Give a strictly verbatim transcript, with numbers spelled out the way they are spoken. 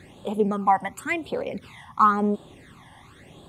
heavy bombardment time period. Um,